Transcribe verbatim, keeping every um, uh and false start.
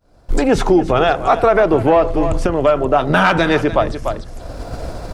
Me desculpa, né? Através do voto, você não vai mudar nada nesse país.